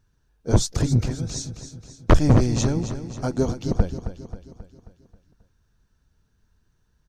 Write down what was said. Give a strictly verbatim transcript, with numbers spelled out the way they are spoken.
Ur strinkeus, prevezioù hag ur gibell.